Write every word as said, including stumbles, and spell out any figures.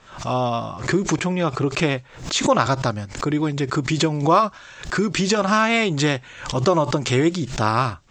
어, 교육부총리가 그렇게 치고 나갔다면, 그리고 이제 그 비전과 그 비전 하에 이제 어떤 어떤 계획이 있다.